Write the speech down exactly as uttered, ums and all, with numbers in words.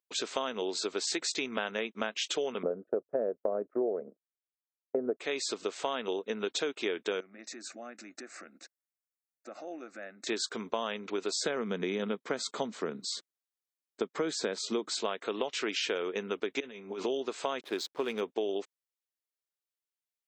quarterfinals of a sixteen-man eight-match tournament are paired by drawing. In the case of the final in the Tokyo Dome, it is widely different. The whole event is combined with a ceremony and a press conference. The process looks like a lottery show in the beginning, with all the fighters pulling a ball